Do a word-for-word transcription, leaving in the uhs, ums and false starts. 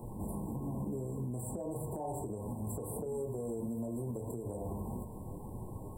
נושא המחקר שלו, סופר בממלים בטבע.